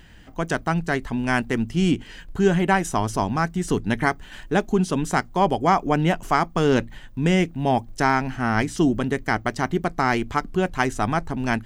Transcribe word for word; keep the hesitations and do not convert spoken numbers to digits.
ก็จะตั้งใจทำงานเต็มที่เพื่อให้ได้สสมากที่สุดนะครับและคุณสมศักดิ์ก็บอกว่าวันนี้ฟ้าเปิดเมฆหมอกจางหายสู่บรรยากาศประชาธิปไตยพรรคเพื่อไทยสามารถทำงาน